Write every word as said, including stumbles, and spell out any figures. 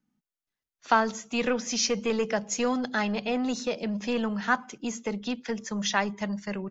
Falls die russische Delegation eine ähnliche Empfehlung hat, ist der Gipfel zum Scheitern verurteilt.